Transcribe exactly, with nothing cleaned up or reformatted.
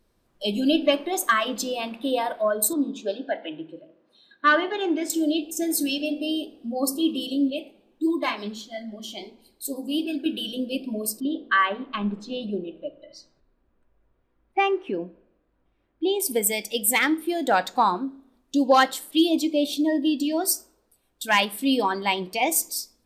unit vectors I, j and k are also mutually perpendicular. However, in this unit, since we will be mostly dealing with two-dimensional motion, so we will be dealing with mostly I and j unit vectors. Thank you. Please visit examfear dot com to watch free educational videos, try free online tests,